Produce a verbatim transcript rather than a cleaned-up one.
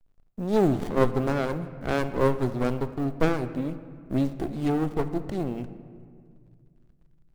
News of the man and of his wonderful piety reached the ears of the king.